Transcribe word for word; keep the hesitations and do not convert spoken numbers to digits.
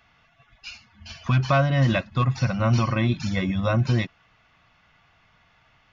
Fue padre del actor Fernando Rey y ayudante de